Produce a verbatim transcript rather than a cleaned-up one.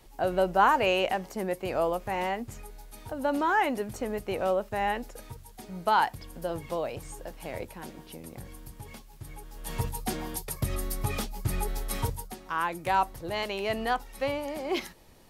The body of Timothy Olyphant, the mind of Timothy Olyphant, but the voice of Harry Connick Junior I got plenty of nothing.